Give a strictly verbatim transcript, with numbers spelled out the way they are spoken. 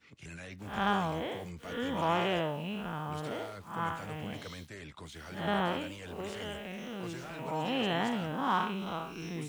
¿Generan algún tipo de incompatibilidad? Lo está comentando públicamente el concejal de Huehuetlán, Daniel Briceño. Concejal, buenos días, ¿cómo está?